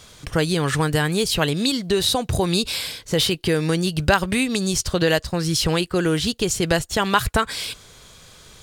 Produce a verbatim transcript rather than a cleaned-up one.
Déployé en juin dernier sur les mille deux cents promis. Sachez que Monique Barbu, ministre de la Transition écologique, et Sébastien Martin,